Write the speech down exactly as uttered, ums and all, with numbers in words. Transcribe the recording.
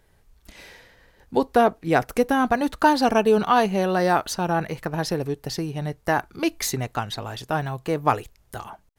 Mutta jatketaanpa nyt Kansanradion aiheella ja saadaan ehkä vähän selvyyttä siihen, että miksi ne kansalaiset aina oikein valittaa.